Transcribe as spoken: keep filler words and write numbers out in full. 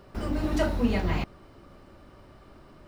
คือไม่รู้จะคุยยังไง